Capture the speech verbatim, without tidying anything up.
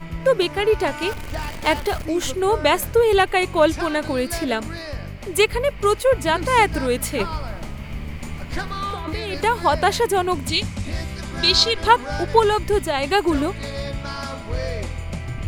তো বেকারিটাকে একটা উষ্ণ ব্যস্ত এলাকায় কল্পনা করেছিলাম, যেখানে প্রচুর যাতায়াত রয়েছে। তবে এটা হতাশাজনক যে বেশিরভাগ উপলব্ধ জায়গাগুলো